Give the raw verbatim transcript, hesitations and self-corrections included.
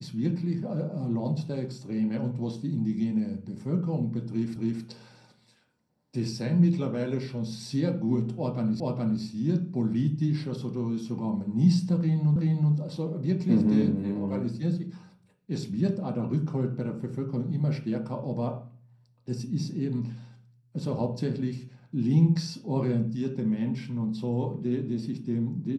ist wirklich ein Land der Extreme. Und was die indigene Bevölkerung betrifft, die sind mittlerweile schon sehr gut organisiert, politisch, also da ist sogar Ministerin und, und also wirklich, die, die organisieren sich. Es wird auch der Rückhalt bei der Bevölkerung immer stärker, aber es ist eben also hauptsächlich linksorientierte Menschen und so, die, die sich dem, die,